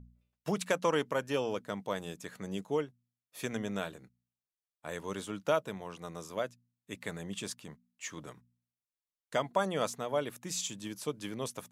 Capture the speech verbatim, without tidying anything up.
Путь, который проделала компания Технониколь, феноменален, а его результаты можно назвать экономическим чудом. Компанию основали в тысяча девятьсот девяносто